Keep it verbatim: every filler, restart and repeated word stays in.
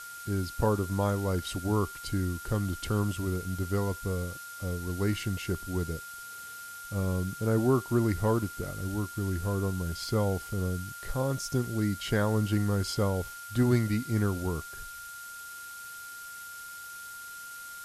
is part of my life's work to come to terms with it and develop a, a relationship with it. Um, and I work really hard at that. I work really hard on myself, and I'm constantly challenging myself, doing the inner work.